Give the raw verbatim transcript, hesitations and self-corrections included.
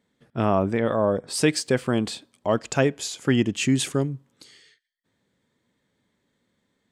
Uh, there are six different archetypes for you to choose from.